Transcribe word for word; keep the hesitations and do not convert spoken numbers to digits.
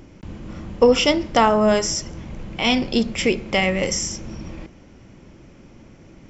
Ocean Towers and Ettrick Terrace